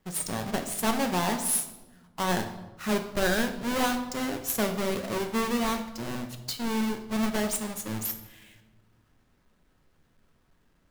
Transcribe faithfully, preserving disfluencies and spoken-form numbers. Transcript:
Krista, but some of us are hyper-reactive, so very overreactive to one of our senses.